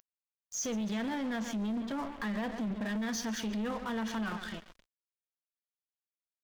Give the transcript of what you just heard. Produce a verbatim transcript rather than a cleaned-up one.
Sevillana de nacimiento, a edad temprana se afilió a la Falange.